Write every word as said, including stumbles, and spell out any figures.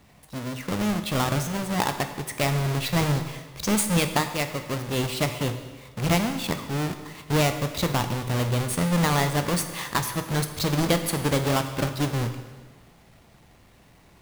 K výchově učila rozvaze a taktickému myšlení, přesně tak jako později šachy. K hraní šachů je potřeba inteligence, vynalézavost a schopnost předvídat, co bude dělat protivník.